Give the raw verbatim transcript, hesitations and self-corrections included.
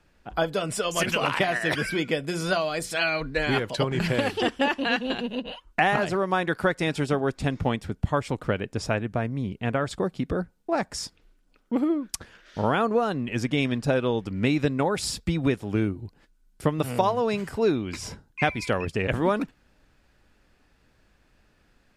I've done so much podcasting this weekend. This is how I sound now. We have Tony Pegg. As Hi. a reminder, correct answers are worth ten points with partial credit decided by me and our scorekeeper, Lex. Woohoo! Round one is a game entitled May the Norse Be With Lou. From the mm. following clues... Happy Star Wars Day, everyone.